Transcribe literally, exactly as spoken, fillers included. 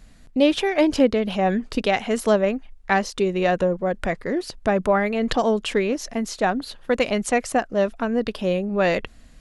Nature intended him to get his living, as do the other woodpeckers, by boring into old trees and stems for the insects that live on the decaying wood.